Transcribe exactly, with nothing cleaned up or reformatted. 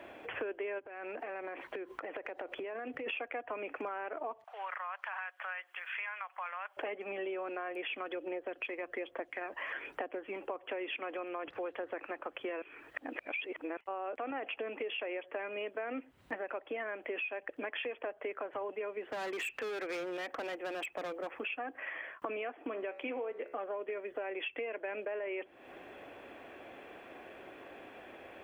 Fődélben elemeztük ezeket a kijelentéseket, amik már akkorra, tehát egy fél nap alatt egy milliónál is nagyobb nézettséget értek el. Tehát az impaktja is nagyon nagy volt ezeknek a kijelentéseknek. A tanács döntése értelmében ezek a kijelentések megsértették az audiovizuális törvénynek a negyvenes paragrafusát, ami azt mondja ki, hogy az audiovizuális térben beleért